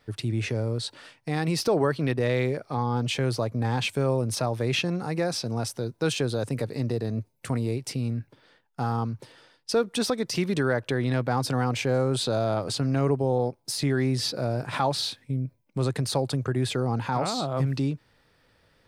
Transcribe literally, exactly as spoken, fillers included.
of T V shows. And he's still working today on shows like Nashville and Salvation, I guess, unless the, those shows I think have ended in twenty eighteen. Um, so just like a T V director, you know, bouncing around shows, uh, some notable series, uh, House. He was a consulting producer on House, oh. M D.